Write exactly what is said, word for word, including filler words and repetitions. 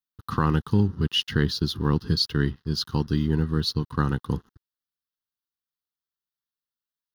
A chronicle which traces world history is called a universal chronicle.